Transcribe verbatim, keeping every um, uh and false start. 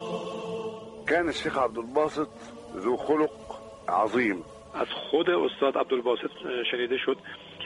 كان الشيخ عبد الباسط ذو خلق عظيم. از خود استاد عبدالباسط شنیده شد